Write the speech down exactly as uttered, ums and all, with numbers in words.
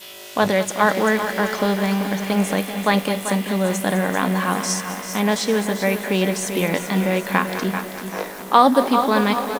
whether it's artwork or clothing or things like blankets and pillows that are around the house. I know she was a very creative spirit and very crafty. All of the people in my